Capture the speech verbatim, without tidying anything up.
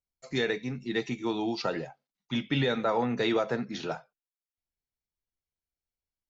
Argazkiarekin irekiko dugu saila, pil-pilean dagoen gai baten isla.